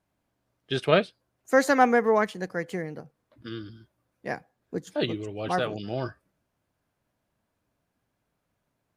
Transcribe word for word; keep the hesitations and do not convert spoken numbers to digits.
Just twice? First time I'm ever watching the Criterion, though. Mm. Yeah. Which I thought you would have watched that one more.